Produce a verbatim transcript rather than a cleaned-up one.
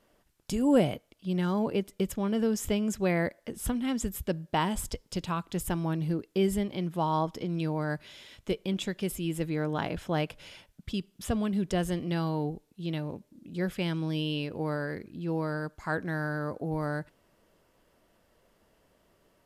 do it. You know, it's, it's one of those things where sometimes it's the best to talk to someone who isn't involved in your, the intricacies of your life. Like pe- someone who doesn't know, you know, your family or your partner or